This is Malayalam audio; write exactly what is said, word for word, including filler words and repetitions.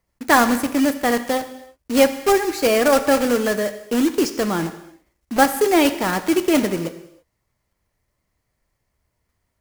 താമസിക്കുന്ന സ്ഥലത്ത് എപ്പോഴും ഷെയർ ഓട്ടോകൾ ഉള്ളത് എനിക്കിഷ്ടമാണ്. ബസ്സിനായി കാത്തിരിക്കേണ്ടതില്ല.